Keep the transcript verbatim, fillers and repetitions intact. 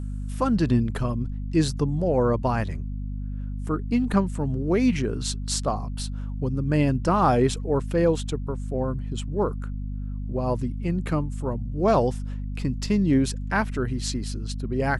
Funded income is the more abiding. For income from wages stops when the man dies or fails to perform his work, while the income from wealth continues after he ceases to be active.